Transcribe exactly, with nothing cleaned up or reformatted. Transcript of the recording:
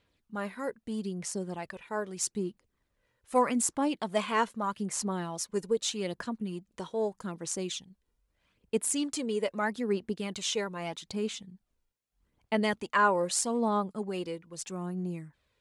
my heart beating so that I could hardly speak. For in spite of the half-mocking smiles with which she had accompanied the whole conversation, it seemed to me that Marguerite began to share my agitation, and that the hour so long awaited was drawing near.